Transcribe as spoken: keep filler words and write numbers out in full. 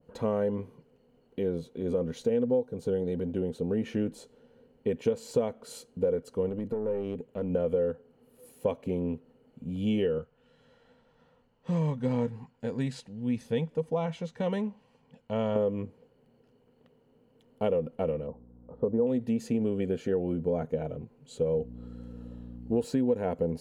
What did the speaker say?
time is is understandable, considering they've been doing some reshoots. It just sucks that it's going to be delayed another fucking year. Oh, God. At least we think The Flash is coming. Um, I don't, I don't know. So the only D C movie this year will be Black Adam. So we'll see what happens.